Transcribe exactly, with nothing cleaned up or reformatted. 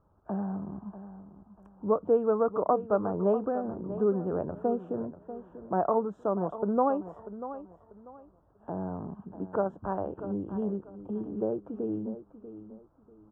What they were worked on by my neighbor doing the renovation. My oldest son was annoyed uh, because I he he, he lately